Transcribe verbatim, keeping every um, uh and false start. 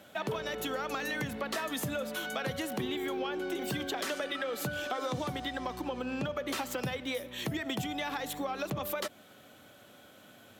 Upon I to rap my lyrics, but that was lost. But I just believe in one thing, future nobody knows. I will hold me in my nobody has an idea. We are me junior high school, I lost my father.